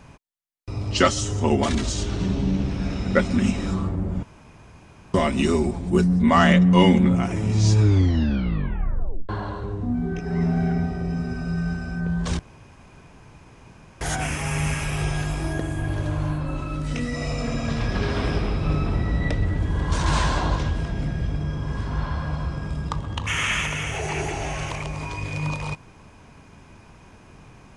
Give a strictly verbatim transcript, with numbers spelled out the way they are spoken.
Just for once, let me look on you with my own eyes.